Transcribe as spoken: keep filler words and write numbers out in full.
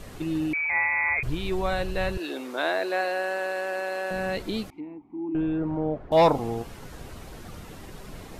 ولا الملائكة المقربون